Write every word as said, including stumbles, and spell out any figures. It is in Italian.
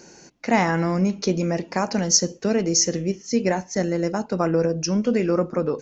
Creano nicchie di mercato nel settore dei servizi grazie all'elevato valore aggiunto dei loro prodotti.